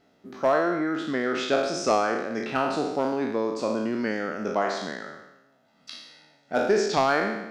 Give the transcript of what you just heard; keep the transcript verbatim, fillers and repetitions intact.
The prior year's mayor steps aside and the council formally votes on the new mayor and the vice mayor. At this time,